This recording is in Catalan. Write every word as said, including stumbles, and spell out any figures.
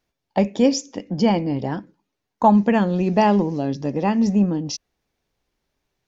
Aquest gènere comprèn libèl·lules de grans dimensions.